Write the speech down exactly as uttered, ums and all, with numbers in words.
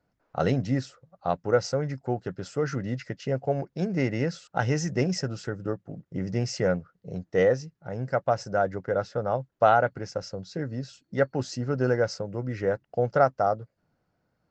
Além disso, a apuração indicou que a pessoa jurídica tinha como endereço a residência do servidor público, evidenciando, em tese, a incapacidade operacional para a prestação do serviço e a possível delegação do objeto contratado